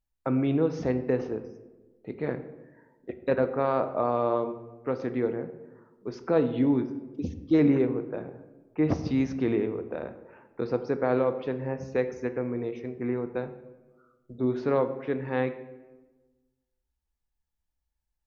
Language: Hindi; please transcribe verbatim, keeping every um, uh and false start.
अमीनो सिंथेसिस, ठीक है, एक तरह का प्रोसीड्योर है। उसका यूज किसके लिए होता है, किस चीज के लिए होता है? तो सबसे पहला ऑप्शन है सेक्स डिटर्मिनेशन के लिए होता है। दूसरा ऑप्शन है